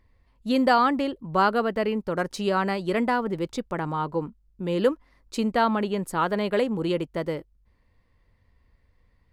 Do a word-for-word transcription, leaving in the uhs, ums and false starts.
இந்த ஆண்டில் பாகவதரின் தொடர்ச்சியான இரண்டாவது வெற்றிப் படமாகும், மேலும் சிந்தாமணியின் சாதனைகளை முறியடித்தது.